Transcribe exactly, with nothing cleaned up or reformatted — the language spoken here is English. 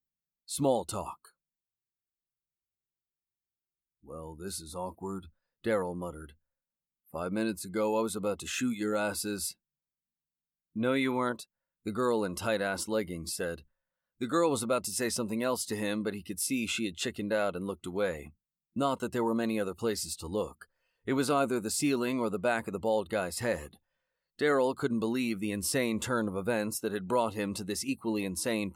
Small talk. Well, this is awkward, Daryl muttered. Five minutes ago I was about to shoot your asses. No, you weren't, the girl in tight-ass leggings said. The girl was about to say something else to him, but he could see she had chickened out and looked away. Not that there were many other places to look. It was either the ceiling or the back of the bald guy's head. Daryl couldn't believe the insane turn of events that had brought him to this equally insane